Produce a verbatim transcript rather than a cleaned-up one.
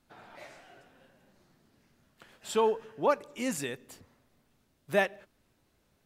So what is it that